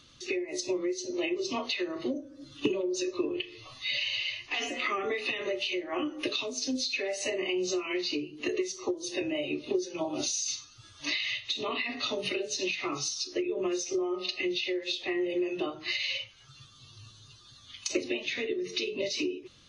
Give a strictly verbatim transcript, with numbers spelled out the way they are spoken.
experience more recently was not terrible, nor was it good. As the primary family carer, the constant stress and anxiety that this caused for me was enormous. To not have confidence and trust that your most loved and cherished family member is being treated with dignity